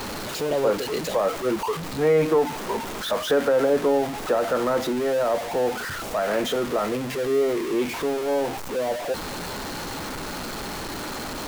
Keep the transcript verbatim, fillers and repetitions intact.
थोड़ा बहुत देता है। बिल्कुल नहीं, तो सबसे पहले तो क्या करना चाहिए आपको फाइनेंशियल प्लानिंग के लिए, एक तो आपको